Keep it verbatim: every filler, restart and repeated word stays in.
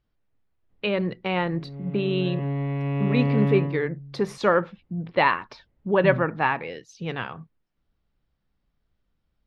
and and be reconfigured to serve that, whatever mm. that is, you know.